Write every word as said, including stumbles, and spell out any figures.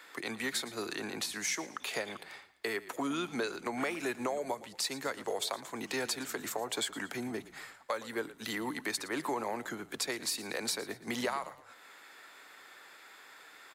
en virksomhed, en institution kan øh, bryde med normale normer, vi tænker i vores samfund, i det her tilfælde i forhold til at skylde penge væk, og alligevel leve i bedste velgående, ovenikøbet betale sine ansatte milliarder.